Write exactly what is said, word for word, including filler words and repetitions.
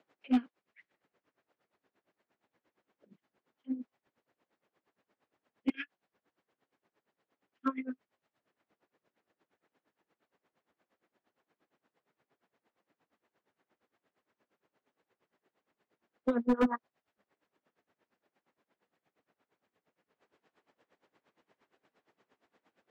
いや、うん、ね、そういう、うん、